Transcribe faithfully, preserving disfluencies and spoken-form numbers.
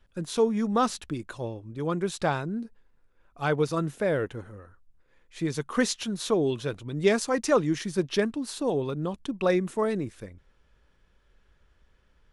and so you must be calm, do you understand? I was unfair to her. She is a Christian soul, gentlemen. Yes, I tell you, she's a gentle soul, and not to blame for anything.